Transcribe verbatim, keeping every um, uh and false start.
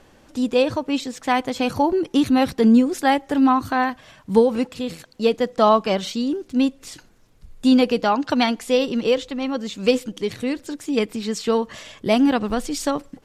Die Idee kam, dass du gesagt hast, hey komm, ich möchte einen Newsletter machen, der wirklich jeden Tag erscheint mit deinen Gedanken. Wir haben gesehen, im ersten Memo, das war wesentlich kürzer gewesen, jetzt ist es schon länger, aber was ist so